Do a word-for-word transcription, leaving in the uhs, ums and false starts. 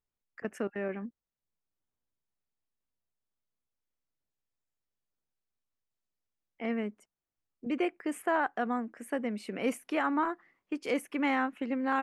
Katılıyorum. Evet. Bir de kısa, aman kısa demişim, eski ama hiç eskimeyen filmler